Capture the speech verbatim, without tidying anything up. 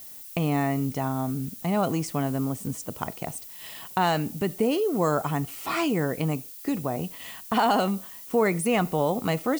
And um, I know at least one of them listens to the podcast. Um, but they were on fire in a good way. Um, for example, my first